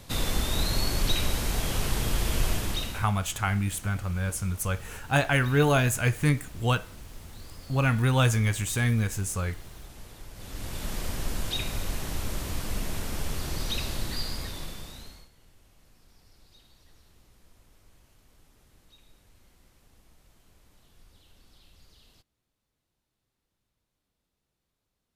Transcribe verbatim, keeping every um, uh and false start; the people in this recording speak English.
how much time you spent on this, and it's like I, I realize I think what what I'm realizing as you're saying this is like